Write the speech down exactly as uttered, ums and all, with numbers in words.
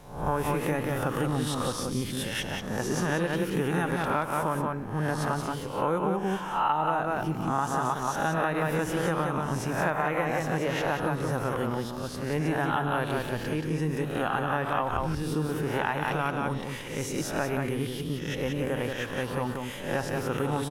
Häufigkeit der Verbringungskosten nicht zu erstatten. Das ist ein relativ geringer Betrag von hundertzwanzig Euro, aber die Masse macht es dann bei den Versicherern und sie verweigern erstmal die Erstattung dieser Verbringungskosten. Wenn sie dann anwaltlich vertreten sind, wird ihr Anwalt auch diese Summe für sie einklagen und es ist bei den Gerichten ständige Rechtsprechung, dass die Verbringungskosten